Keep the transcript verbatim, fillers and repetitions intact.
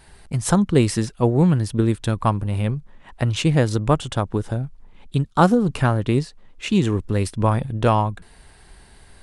In some places, a woman is believed to accompany him, and she has a butter tub with her. In other localities, she is replaced by a dog.